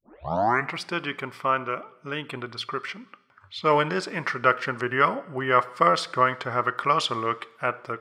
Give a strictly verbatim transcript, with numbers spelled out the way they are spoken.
If you're interested, you can find a link in the description. So in this introduction video, we are first going to have a closer look at the